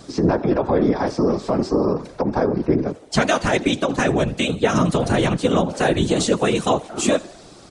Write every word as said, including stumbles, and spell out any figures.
新台币的汇率还是算是动态稳定的。强调台币动态稳定，央行总裁杨金龙在理监事会议后宣。